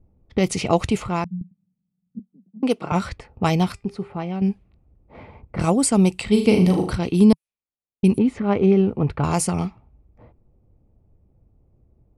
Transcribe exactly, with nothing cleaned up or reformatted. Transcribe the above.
stellt sich auch die Frage, gebracht, Weihnachten zu feiern? Grausame Kriege in der Ukraine, in Israel und Gaza.